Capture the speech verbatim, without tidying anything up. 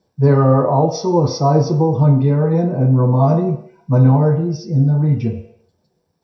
There are also a sizable Hungarian and Romani minorities in the region.